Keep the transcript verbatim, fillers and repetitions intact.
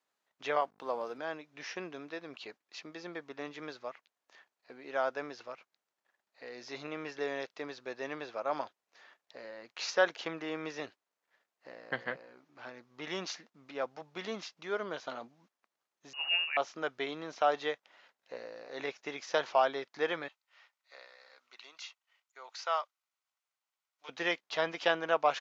Cevap bulamadım. Yani düşündüm, dedim ki şimdi bizim bir bilincimiz var, e, bir irademiz var, e, zihnimizle yönettiğimiz bedenimiz var ama e, kişisel kimliğimizin e, Hı hı. hani bilinç, ya bu bilinç diyorum ya sana, aslında beynin sadece e, elektriksel faaliyetleri mi e, bilinç, yoksa bu direkt kendi kendine başka